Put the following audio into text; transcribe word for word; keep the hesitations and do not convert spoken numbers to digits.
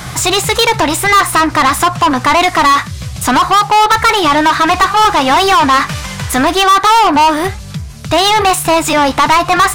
走りすぎるとリスナーさんからそっぽ向かれるから、その方向ばかりやるのはめた方が良いような。紬はどう思う？っていうメッセージをいただいてます。